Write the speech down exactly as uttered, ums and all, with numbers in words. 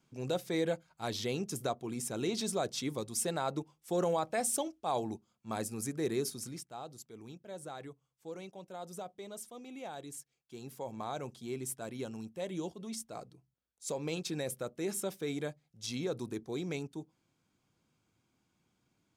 Segunda-feira, agentes da Polícia Legislativa do Senado foram até São Paulo, mas nos endereços listados pelo empresário foram encontrados apenas familiares, que informaram que ele estaria no interior do estado. Somente nesta terça-feira, dia do depoimento,